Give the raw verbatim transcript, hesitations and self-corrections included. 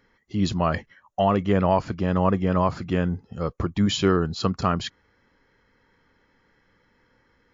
He's my on again, off again, on again, off again uh, producer, and sometimes